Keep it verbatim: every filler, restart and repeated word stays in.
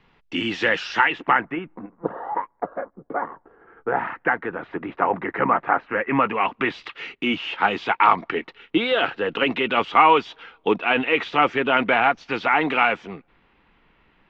Diese scheiß Banditen. Danke, dass du dich darum gekümmert hast, wer immer du auch bist. Ich heiße Armpit. Hier, der Drink geht aufs Haus und ein Extra für dein beherztes Eingreifen.